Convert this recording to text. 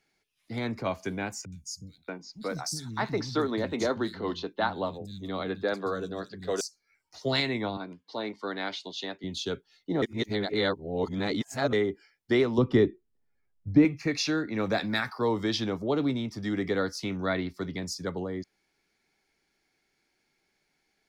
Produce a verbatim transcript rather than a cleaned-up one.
handcuffed in that sense. But I, I think certainly, I think every coach at that level, you know, at a Denver, at a North Dakota, planning on playing for a national championship, you know, they, they look at big picture, you know, that macro vision of what do we need to do to get our team ready for the N C double A